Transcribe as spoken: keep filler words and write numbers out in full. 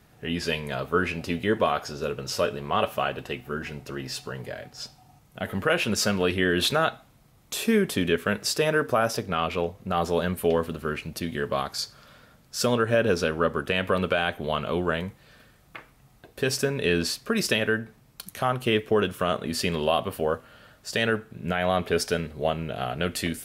They're using uh, version two gearboxes that have been slightly modified to take version three spring guides. Now, compression assembly here is not too, too different. Standard plastic nozzle, nozzle M four for the version two gearbox. Cylinder head has a rubber damper on the back, one O-ring. Piston is pretty standard, concave ported front that you've seen a lot before. Standard nylon piston, one uh, no tooth